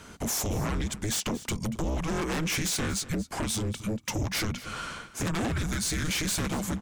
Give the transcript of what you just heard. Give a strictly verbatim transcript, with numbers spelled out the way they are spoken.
before only to be stopped at the border and, she says, imprisoned and tortured. Then earlier this year she said, I've